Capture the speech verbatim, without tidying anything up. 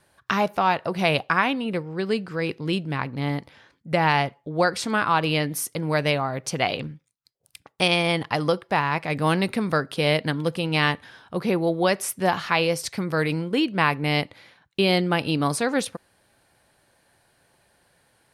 I thought, okay, I need a really great lead magnet that works for my audience and where they are today. And I look back, I go into ConvertKit and I'm looking at, okay, well, what's the highest converting lead magnet in my email service program?